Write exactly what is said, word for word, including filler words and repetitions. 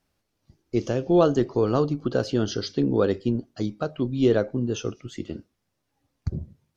Eta hegoaldeko lau diputazioen sostenguarekin aipatu bi erakunde sortu ziren.